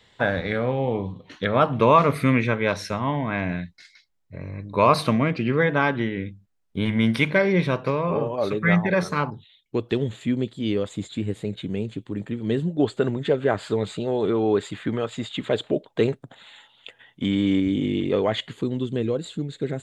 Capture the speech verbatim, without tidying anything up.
É, eu, eu adoro filmes de aviação, é, é, gosto muito, de verdade. E me indica aí, já tô Ó, super legal, cara. interessado. Pô, tem um filme que eu assisti recentemente, por incrível, mesmo gostando muito de aviação, assim, eu, eu- esse filme eu assisti faz pouco tempo e eu acho que foi um dos melhores filmes que eu já